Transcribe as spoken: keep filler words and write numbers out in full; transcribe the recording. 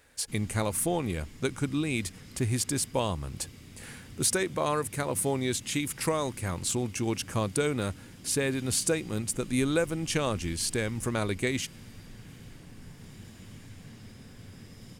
in California that could lead to his disbarment. The State Bar of California's Chief Trial Counsel, George Cardona, said in a statement that the eleven charges stem from allegations